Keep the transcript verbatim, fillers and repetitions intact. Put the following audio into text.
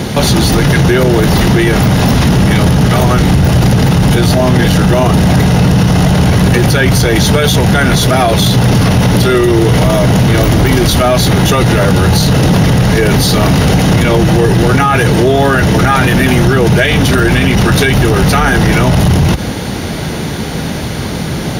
buses that can deal with you being, you know, gone as long as you're gone. It takes a special kind of spouse to, um, you know, to be the spouse of a truck driver. It's, it's um, you know, we're, we're not at war and we're not in any real danger in any particular time, you know.